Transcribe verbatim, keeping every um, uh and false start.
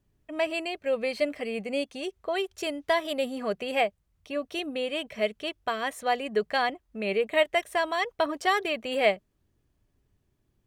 महीने प्रोविज़न खरीदने की कोई चिंता ही नहीं होती है, क्योंकि मेरे घर के पास वाली दुकान मेरे घर तक सामान पहुँचा देती है।